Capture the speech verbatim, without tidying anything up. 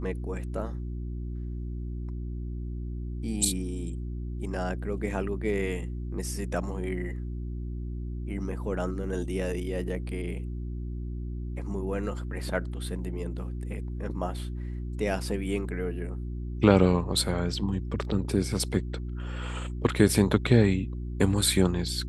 me cuesta. Y, y nada, creo que es algo que necesitamos ir, ir mejorando en el día a día, ya que es muy bueno expresar tus sentimientos. Es, es más, te hace bien, creo yo. Claro, o sea, es muy importante ese aspecto, porque siento que hay emociones